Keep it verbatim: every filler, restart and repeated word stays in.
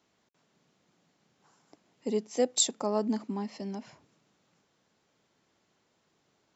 рецепт шоколадных маффинов